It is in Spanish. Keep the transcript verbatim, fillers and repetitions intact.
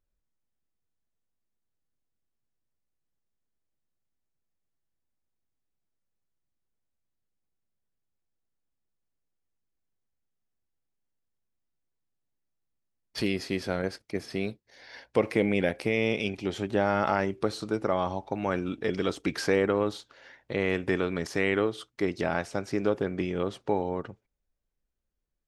Sí, sí, sabes que sí, porque mira que incluso ya hay puestos de trabajo como el, el de los pizzeros, el de los meseros, que ya están siendo atendidos por,